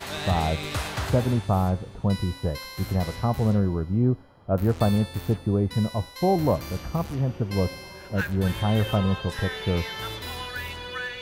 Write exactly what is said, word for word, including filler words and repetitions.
five, seven five two six. You can have a complimentary review of your financial situation, a full look, a comprehensive look at your entire financial picture